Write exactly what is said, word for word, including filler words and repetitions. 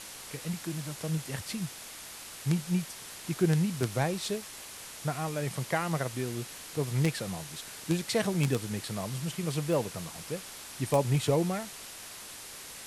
En die kunnen dat dan niet echt zien. Niet, niet, die kunnen niet bewijzen, naar aanleiding van camerabeelden, dat er niks aan de hand is. Dus ik zeg ook niet dat er niks aan de hand is. Misschien was er wel wat aan de hand. Hè? Je valt niet zomaar.